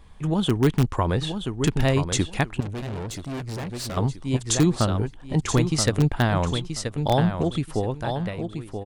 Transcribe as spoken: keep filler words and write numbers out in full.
It was a written promise a written to pay promise to Captain Vignos the exact sum of two hundred and twenty-seven pounds, all before that day.